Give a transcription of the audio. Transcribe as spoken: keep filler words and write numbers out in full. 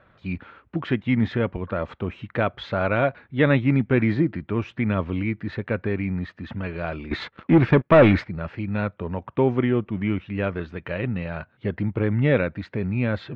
που ξεκίνησε από τα φτωχικά ψαρά για να γίνει περιζήτητος στην αυλή της Εκατερίνης της Μεγάλης. Ήρθε πάλι στην Αθήνα τον Οκτώβριο του δύο χιλιάδες δεκαεννέα για την πρεμιέρα της ταινίας